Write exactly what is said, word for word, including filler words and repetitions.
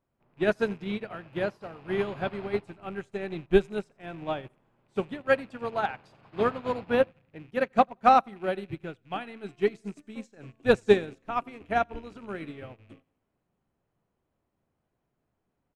Yes, indeed, our guests are real heavyweights in understanding business and life. So get ready to relax, learn a little bit, and get a cup of coffee ready, because my name is Jason Spiess, and this is Coffee and Capitalism Radio.